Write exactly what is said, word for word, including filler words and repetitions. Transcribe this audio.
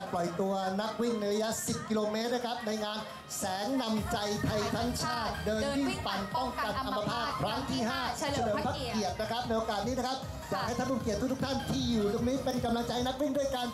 ปล่อยตัวนักวิ่งในระยะสิบกิโลเมตรนะครับในงานแสงนำใจไทยทั้งชาติเดินวิ่งปั่นป้องกันอัมพาตครั้งที่ห้าเฉลิมพระเกียรตินะครับในโอกาสนี้นะครับอยากให้ท่านผู้เกียรติทุกท่านที่อยู่ตรงนี้เป็นกำลังใจนักวิ่งด้วยกัน